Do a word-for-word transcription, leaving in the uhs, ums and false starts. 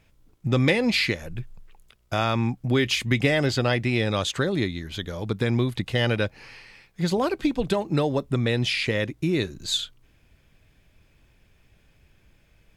The Men's Shed, um, which began as an idea in Australia years ago, but then moved to Canada, because a lot of people don't know what the Men's Shed is.